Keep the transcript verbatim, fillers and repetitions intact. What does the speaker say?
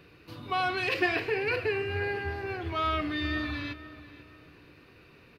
Mommy! Mommy!